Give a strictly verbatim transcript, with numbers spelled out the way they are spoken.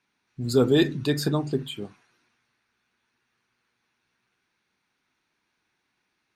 Vous avez d'excellentes lectures.